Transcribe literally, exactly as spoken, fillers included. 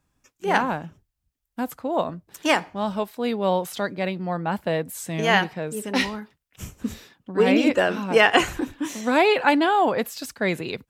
Yeah. yeah. That's cool. Yeah. Well, hopefully we'll start getting more methods soon. Yeah, because even more. Right? We need them. God. Yeah. Right? I know. It's just crazy.